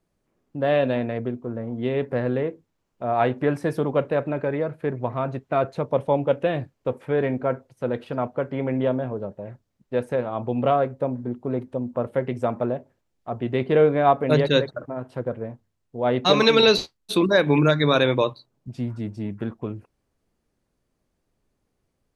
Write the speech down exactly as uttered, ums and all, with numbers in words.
नहीं नहीं नहीं, बिल्कुल नहीं। ये पहले आईपीएल से शुरू करते हैं अपना करियर, फिर वहाँ जितना अच्छा परफॉर्म करते हैं तो फिर इनका सिलेक्शन आपका टीम इंडिया में हो जाता है। जैसे हाँ, बुमराह एकदम बिल्कुल एकदम परफेक्ट एग्जांपल है। अभी देख ही रहे होंगे आप, इंडिया अच्छा के लिए अच्छा। कितना अच्छा कर रहे हैं। वो हाँ आईपीएल मैंने की। मतलब सुना है बुमराह के बारे में बहुत। जी जी जी बिल्कुल।